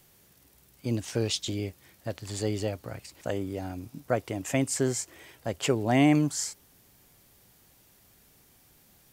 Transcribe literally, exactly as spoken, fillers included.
in the first year that the disease outbreaks. They um, break down fences, they kill lambs.